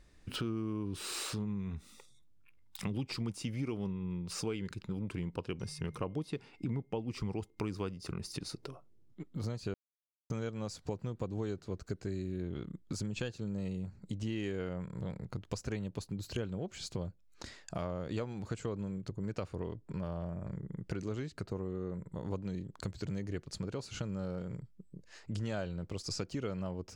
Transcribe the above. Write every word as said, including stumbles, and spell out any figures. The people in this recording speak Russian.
с... лучше мотивирован своими какими-то внутренними потребностями к работе, и мы получим рост производительности из этого. Знаете, наверное, нас вплотную подводит вот к этой замечательной идее построения постиндустриального общества. Я вам хочу одну такую метафору предложить, которую в одной компьютерной игре подсмотрел. Совершенно гениальная просто сатира на вот